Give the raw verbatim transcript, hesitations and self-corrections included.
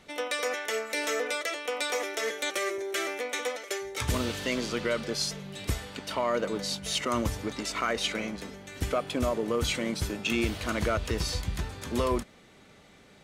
One of the things is I grabbed this guitar that was strung with, with these high strings and drop tuned all the low strings to G and kind of got this low